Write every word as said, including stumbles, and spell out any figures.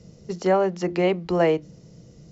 сделать the gabe блейд